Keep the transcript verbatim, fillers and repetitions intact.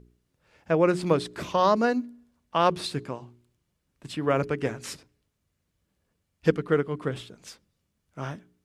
And what is the most common obstacle that you run up against? Hypocritical Christians, right?